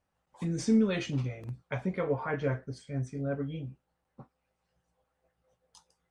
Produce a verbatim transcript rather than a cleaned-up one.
In the simulation game, I think I will hijack this fancy Lamborghini.